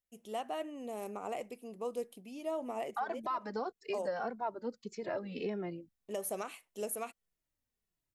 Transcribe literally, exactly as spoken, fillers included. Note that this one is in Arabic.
لبن، معلقه بيكنج باودر كبيره، ومعلقه فانيليا. اربع بيضات؟ ايه اه، ده، اربع بيضات كتير قوي، ايه يا مريم؟ لو سمحت لو سمحت.